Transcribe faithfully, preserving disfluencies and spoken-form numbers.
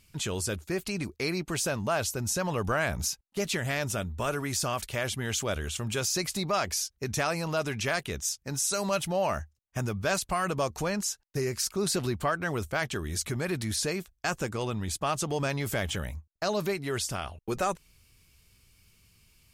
at fifty to eighty percent less than similar brands. Get your hands on buttery soft cashmere sweaters from just sixty bucks, Italian leather jackets, and so much more. And the best part about Quince, they exclusively partner with factories committed to safe, ethical, and responsible manufacturing. Elevate your style without